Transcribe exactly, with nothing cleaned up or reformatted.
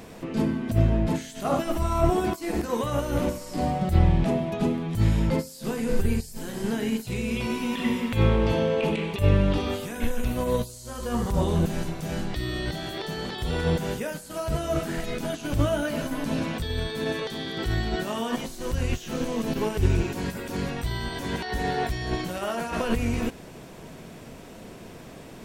Чтобы в омуте глаз свою пристань найти, я вернулся домой. Я звонок нажимаю, но не слышу твоих торопливых